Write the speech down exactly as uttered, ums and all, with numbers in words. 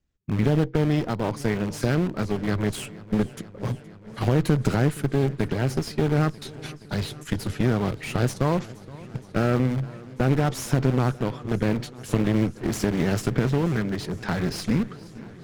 Wieder mit Belly, aber auch Zane und Sam. Also wir haben jetzt mit heute drei Viertel der Glasses hier gehabt. Eigentlich viel zu viel, aber scheiß drauf. Ähm, dann gab's, hatte Marc noch eine Band, von denen ist er die erste Person, nämlich Title Sleep.